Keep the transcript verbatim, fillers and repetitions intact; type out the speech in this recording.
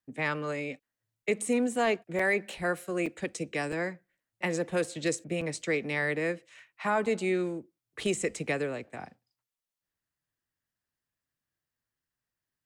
family. It seems like very carefully put together as opposed to just being a straight narrative. How did you piece it together like that?